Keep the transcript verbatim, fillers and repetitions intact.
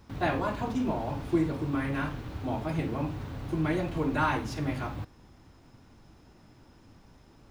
แต่ว่าเท่าที่หมอคุยกับคุณไม้นะหมอก็เห็นว่าคุณไม้ยังทนได้ใช่ไหมครับ